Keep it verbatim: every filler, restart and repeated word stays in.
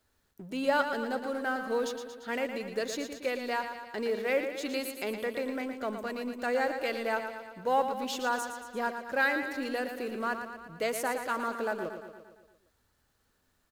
दिया अन्नपूर्णा घोष हाणें दिग्दर्शीत केल्ल्या आनी रेड चिलीज एंटरटेनमेंट कंपनीन तयार केल्ल्या बॉब विश्वास ह्या क्रायम थ्रिलर फिल्मांत देसाय कामाक लागलो.